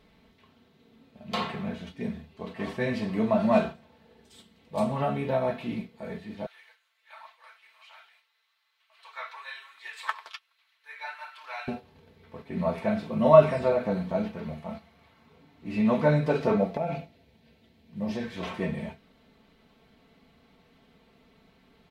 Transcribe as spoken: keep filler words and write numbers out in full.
Que no se sostiene, porque este encendió manual. Vamos a mirar aquí, a ver si sale. Veamos por aquí, no sale. Va a tocar ponerle un yeso de gas natural, porque no alcanza, no va a alcanzar a calentar el termopar. Y si no calienta el termopar, no se sostiene. ¿eh?